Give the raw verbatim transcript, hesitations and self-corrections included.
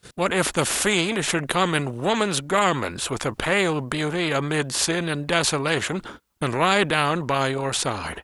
What if the fiend should come in woman's garments with a pale beauty amid sin and desolation, and lie down by your side?